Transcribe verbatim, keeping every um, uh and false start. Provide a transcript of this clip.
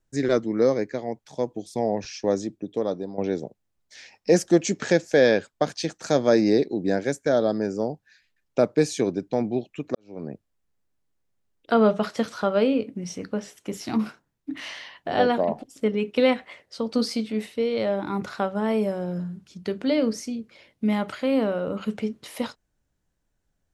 la douleur et quarante-trois pour cent ont choisi plutôt la démangeaison. Est-ce que tu préfères partir travailler ou bien rester à la maison, taper sur des tambours toute la journée? Ah, bah partir travailler, mais c'est quoi cette question? Ah, la D'accord. réponse, elle est claire. Surtout si tu fais euh, un travail euh, qui te plaît aussi. Mais après, euh, répé- faire